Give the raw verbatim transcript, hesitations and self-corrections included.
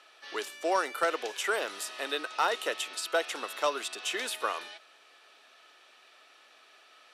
With four incredible trims and an eye-catching spectrum of colors to choose from,